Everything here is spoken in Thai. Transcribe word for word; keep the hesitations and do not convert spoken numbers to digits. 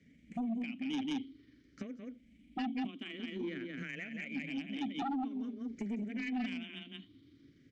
กลับนี่นี่เขาเขาพอใจแล้วทีอ่ะถ่ายแล้วถ่ายอีกถ่ายแล้วอีกจริงๆก็ได้มานานแล้วนะ